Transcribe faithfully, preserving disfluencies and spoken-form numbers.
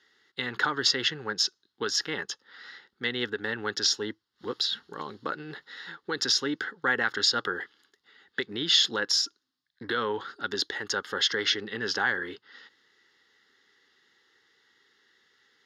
and conversation went, was scant. Many of the men went to sleep, whoops, wrong button, went to sleep right after supper. McNeish lets go of his pent-up frustration in his diary.